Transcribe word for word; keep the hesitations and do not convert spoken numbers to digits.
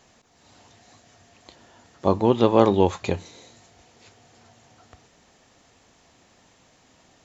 погода в орловке